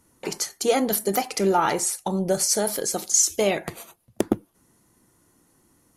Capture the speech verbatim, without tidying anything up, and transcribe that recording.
The end of the vector lies on the surface of the sphere.